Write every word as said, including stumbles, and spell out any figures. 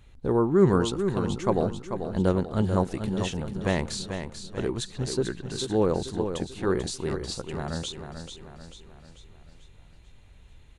There were rumors of coming trouble and of an unhealthy condition of the banks, but it was considered disloyal to look too curiously into such matters.